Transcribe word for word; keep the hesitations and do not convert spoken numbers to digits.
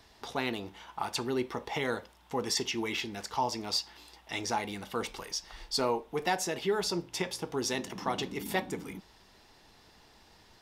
planning uh, to really prepare for the situation that's causing us anxiety in the first place. So with that said, here are some tips to present a project effectively.